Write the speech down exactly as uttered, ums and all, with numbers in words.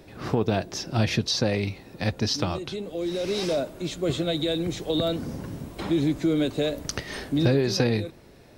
For that, I should say at the start, there is a